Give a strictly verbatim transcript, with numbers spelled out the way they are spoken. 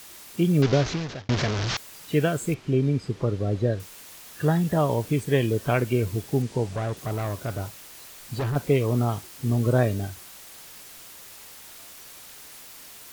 ᱤᱧ ᱩᱫᱟᱹᱥᱤᱧ ᱛᱟᱦᱮᱸ ᱠᱟᱱᱟ ᱪᱮᱫᱟᱜ ᱥᱮ ᱠᱞᱤᱱᱤᱝ ᱥᱩᱯᱟᱨᱵᱷᱟᱭᱡᱟᱨ ᱠᱞᱟᱭᱮᱱᱴᱟᱜ ᱚᱯᱷᱤᱥ ᱨᱮ ᱞᱮᱛᱟᱲ ᱜᱮ ᱦᱩᱠᱩᱢ ᱠᱚ ᱵᱟᱭ ᱯᱟᱞᱟᱣ ᱟᱠᱟᱫᱟ ᱡᱟᱦᱟᱸᱛᱮ ᱚᱱᱟ ᱱᱚᱝᱨᱟᱭᱮᱱᱟ ᱾